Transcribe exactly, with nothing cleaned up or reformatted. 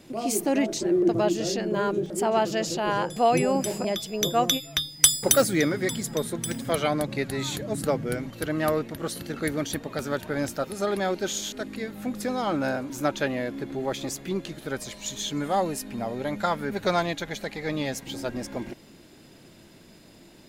historycznym. Towarzyszy nam cała rzesza wojów, Jadźwigowie. Pokazujemy, w jaki sposób wytwarzano kiedyś ozdoby, które miały po prostu tylko i wyłącznie pokazywać pewien status, ale miały też takie funkcjonalne znaczenie, typu właśnie spinki, które coś przytrzymywały, spinały rękawy. Wykonanie czegoś takiego nie jest przesadnie skomplikowane.